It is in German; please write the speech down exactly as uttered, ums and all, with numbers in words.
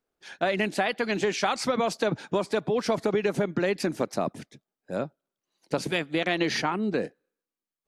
äh, in den Zeitungen steht, schaut mal, was der, was der Botschafter wieder für ein Blödsinn verzapft. Ja? Das wär, wäre eine Schande.